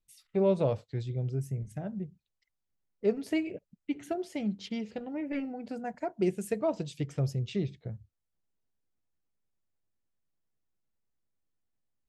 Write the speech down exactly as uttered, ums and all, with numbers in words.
filosóficas, digamos assim, sabe? Eu não sei, ficção científica não me vem muitos na cabeça. Você gosta de ficção científica?